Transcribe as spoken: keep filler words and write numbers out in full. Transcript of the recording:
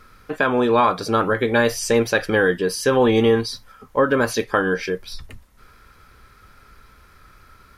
Family law does not recognize same-sex marriage as civil unions or domestic partnerships.